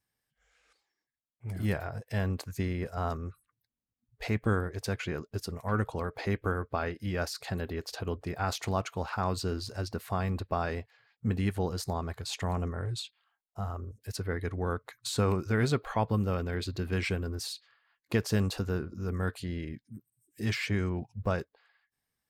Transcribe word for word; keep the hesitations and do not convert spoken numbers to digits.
Yeah. yeah. And the um, paper, it's actually, a, it's an article or a paper by E S Kennedy. It's titled "The Astrological Houses as Defined by Medieval Islamic Astronomers." Um, it's a very good work. So there is a problem though, and there's a division, and this gets into the, the murky issue, but